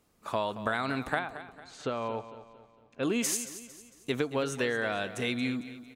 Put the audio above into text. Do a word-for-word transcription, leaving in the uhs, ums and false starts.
called Brown and Proud. So at least if it was their uh, debut